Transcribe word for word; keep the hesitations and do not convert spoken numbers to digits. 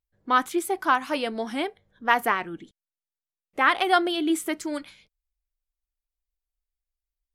ماتریس کارهای مهم و ضروری. در ادامه لیستتون